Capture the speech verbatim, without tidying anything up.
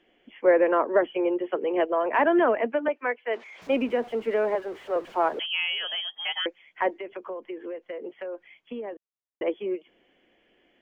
where they're not rushing into something headlong. I don't know. But like Mark said, maybe Justin Trudeau hasn't smoked pot, had difficulties with it, and so he has a huge